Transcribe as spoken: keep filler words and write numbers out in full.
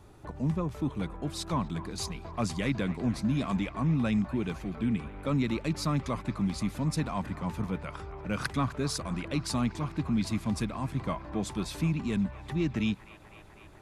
onwelvoeglik of skadelik is nie. As jy dink ons nie aan die aanlyn kode voldoen nie, kan jy die Uitsaai Klagtekommissie van Suid-Afrika verwittig. Rig klagtes aan die Uitsaai Klagtekommissie van Suid-Afrika, posbus vier een twee drie